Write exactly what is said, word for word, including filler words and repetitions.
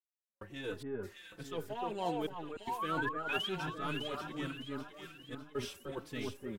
are his. And so follow along with me. We found the passages I'm going to begin in verse fourteen.